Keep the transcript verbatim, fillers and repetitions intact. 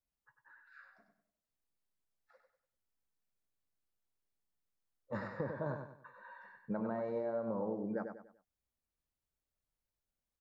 Năm nay ờ, mùa cũng gặp